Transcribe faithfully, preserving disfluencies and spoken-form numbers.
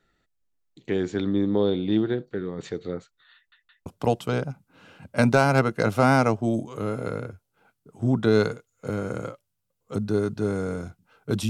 que es el mismo del libre, pero hacia atrás. Prot weer. En daar heb ik ervaren hoe, uh, hoe de, uh, de, de, het